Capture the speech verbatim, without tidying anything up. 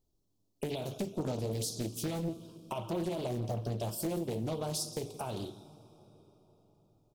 El artículo de descripción apoya la interpretación de Novas et al.